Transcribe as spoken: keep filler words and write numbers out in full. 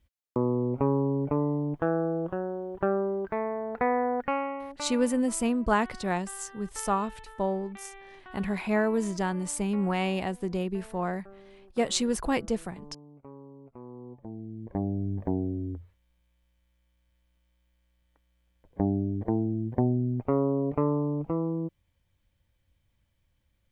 She was in the same black dress with soft folds, and her hair was done the same way as the day before, yet she was quite different.